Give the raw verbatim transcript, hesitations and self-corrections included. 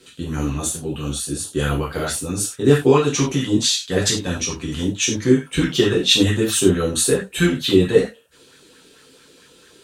Bilmiyorum nasıl buldunuz siz, bir yana bakarsınız. Hedef bu arada çok ilginç. Gerçekten çok ilginç. Çünkü Türkiye'de, şimdi hedefi söylüyorum size. Türkiye'de